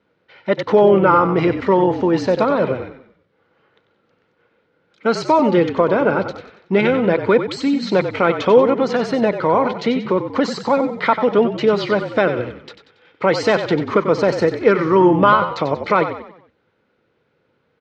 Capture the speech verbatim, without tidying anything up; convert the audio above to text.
et quo nam he profuis et aere? Respondit quod erat, nihil nec ipsis nec praetoribus esse nec orti quoquisquam caput unctius referret, praesertim quibus esset irrumator prae